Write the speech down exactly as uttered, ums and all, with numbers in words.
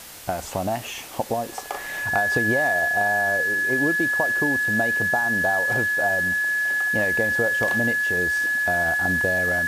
uh, Slaanesh hoplites. Uh, so yeah, uh, it, it would be quite cool to make a band out of um, you know, Games Workshop miniatures uh, and their um,